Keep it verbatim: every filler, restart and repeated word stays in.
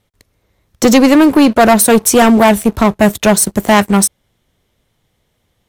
Dydw i ddim yn gwybod os wyt ti am werthu popeth dros y bythefnos